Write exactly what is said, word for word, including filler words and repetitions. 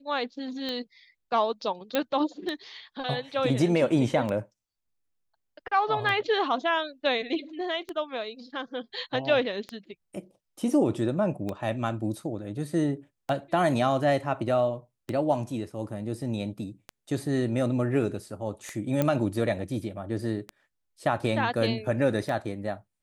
另外一次是高中，就都是很久以前、哦、已经没有印象了。高中那一次好像、哦、对，连那一次都没有印象，很久以前的事情。哦、其实我觉得曼谷还蛮不错的，就是呃，当然你要在它比较比较旺季的时候，可能就是年底，就是没有那么热的时候去，因为曼谷只有两个季节嘛，就是夏天跟很热的夏天这样。